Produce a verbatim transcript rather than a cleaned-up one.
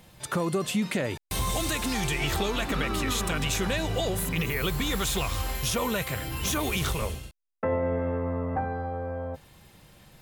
punt co punt u k. Ontdek nu de Iglo lekkerbekjes, traditioneel of in heerlijk bierbeslag. Zo lekker, zo Iglo.